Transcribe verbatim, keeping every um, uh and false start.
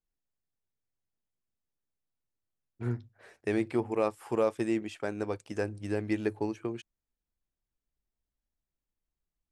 Demek ki huraf, hurafe değilmiş. Ben de bak giden giden biriyle konuşmamış.